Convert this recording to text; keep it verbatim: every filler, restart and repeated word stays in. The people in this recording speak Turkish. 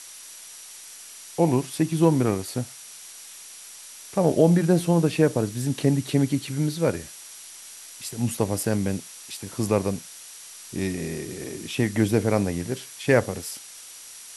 Olur. sekiz on bir arası. Tamam, on birden sonra da şey yaparız. Bizim kendi kemik ekibimiz var ya. İşte Mustafa, sen, ben, işte kızlardan eee, şey Gözde falan da gelir. Şey yaparız.